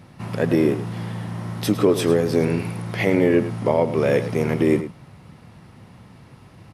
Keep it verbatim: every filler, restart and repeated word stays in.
I did two coats of resin, painted it all black, then I did